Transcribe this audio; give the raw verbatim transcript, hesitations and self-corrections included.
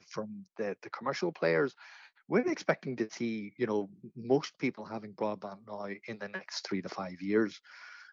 from the, the commercial players, we're expecting to see, you know, most people having broadband now in the next three to five years.